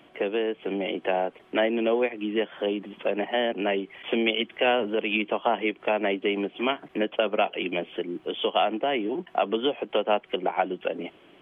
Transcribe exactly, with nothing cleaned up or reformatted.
كبه سمعيتات ناي ننوح جزء خيد صنها ناي سمعيتك زريتك هيبك ناي زي مسمع نتبرع يمثل السوق أنتايو أبزو حطتات كل حالو ثانية